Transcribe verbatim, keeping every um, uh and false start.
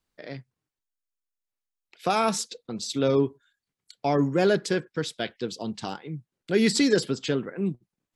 Okay. Fast and slow are relative perspectives on time. Now you see this with children.